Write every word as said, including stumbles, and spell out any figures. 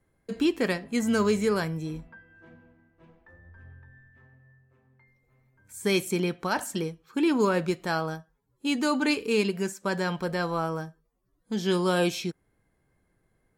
Питера из Новой Зеландии. Сесили Парсли в хлеву обитала и добрый эль господам подавала. Желающих